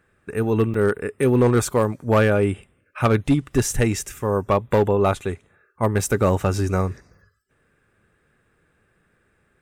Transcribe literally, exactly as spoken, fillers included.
it will under it will underscore why I have a deep distaste for Bob, Bobo Lashley, or Mister Golf as he's known.